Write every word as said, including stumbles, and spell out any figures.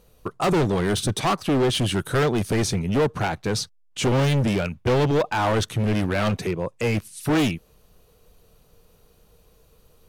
For other lawyers to talk through issues you're currently facing in your practice, join the Unbillable Hours Community Roundtable, a free